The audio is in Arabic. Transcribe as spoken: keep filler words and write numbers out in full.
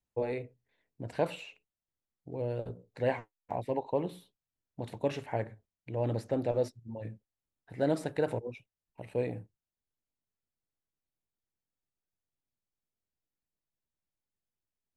هو ايه، ما تخافش وتريح اعصابك خالص، وما تفكرش في حاجه، اللي هو انا بستمتع بس بالميه. هتلاقي نفسك كده فراشة حرفيا.